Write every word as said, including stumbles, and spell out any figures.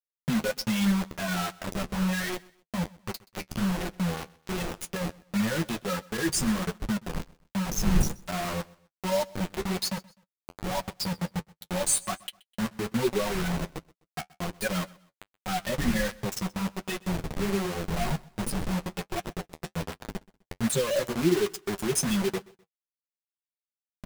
investing uh, as I've been married, oh, eighteen years now, is that marriages are very similar to people in the sense of we're all people with something, we're all something, we're all spiked. There's no well around it. Uh, you know, uh, every marriage has something that they do really, really well, and something that they do. And so as a leader, it's, it's listening to the